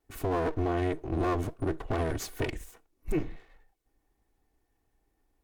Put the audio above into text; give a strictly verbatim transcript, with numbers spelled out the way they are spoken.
for my love requires faith. Hmm.